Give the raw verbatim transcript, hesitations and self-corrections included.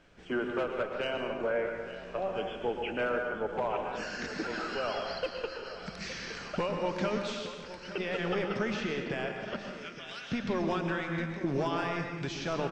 Do as best I can in a way uh, that's both generic and robotic as well. Well, well, Coach, yeah, and we appreciate that. People are wondering why the shuttle